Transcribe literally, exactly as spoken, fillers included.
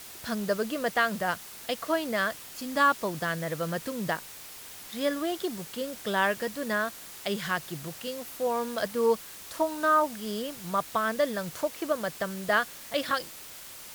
ꯐꯪꯗꯕꯒꯤ ꯃꯇꯥꯡꯗ ꯑꯩꯈꯣꯏꯅ ꯆꯤꯟꯗꯥ ꯄꯥꯎꯗꯥꯅꯔꯕ ꯃꯇꯨꯡꯗ ꯔꯦꯜꯋꯦꯒꯤ ꯕꯨꯀꯤꯡ ꯀ꯭ꯂꯥꯔꯛ ꯑꯗꯨꯅ ꯑꯩꯍꯥꯛꯀꯤ ꯕꯨꯀꯤꯡ ꯐꯣꯔꯝ ꯑꯗꯨ ꯊꯣꯡꯅꯥꯎꯒꯤ ꯃꯄꯥꯟꯗ ꯂꯪꯊꯣꯛꯈꯤꯕ ꯃꯇꯝꯗ ꯑꯩꯍꯥꯛ